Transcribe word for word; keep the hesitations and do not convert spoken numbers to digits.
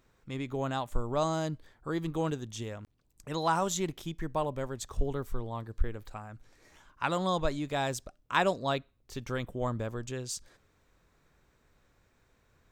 maybe going out for a run, or even going to the gym. It allows you to keep your bottled beverage colder for a longer period of time. I don't know about you guys, but I don't like to drink warm beverages.